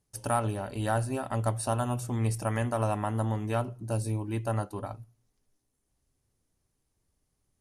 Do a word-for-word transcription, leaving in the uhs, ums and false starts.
Austràlia i Àsia encapçalen el subministrament de la demanda mundial de zeolita natural.